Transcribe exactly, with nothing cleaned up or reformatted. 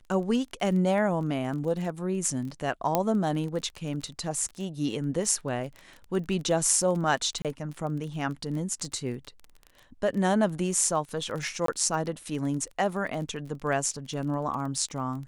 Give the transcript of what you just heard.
A weak and narrow man would have reasoned that all the money which came to Tuskegee in this way would be just so much taken from the Hampton Institute. But none of these selfish or short-sighted feelings ever entered the breast of General Armstrong.